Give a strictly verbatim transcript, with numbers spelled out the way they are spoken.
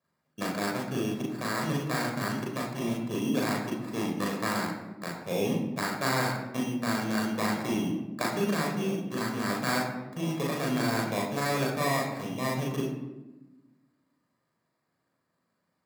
อีกอย่างก็คือสิบสามนาฬิกาสามสิบนาทีถึงเวลาสิบสี่นาฬิกาตัดผมตัดตามีการงานบางสิ่งกับเรื่องราวที่หลากหลายครับที่จะพัฒนาบอกเล่าแล้วก็ถ่ายทอดให้